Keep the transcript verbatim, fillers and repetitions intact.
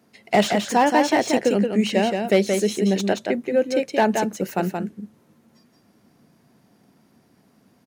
Er schrieb zahlreiche Artikel und Bücher, welche sich in der Stadtbibliothek Danzig befanden.